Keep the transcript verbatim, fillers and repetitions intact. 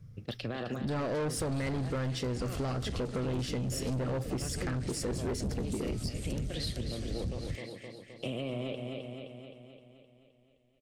There are also many branches of large corporations in the office campuses recently built.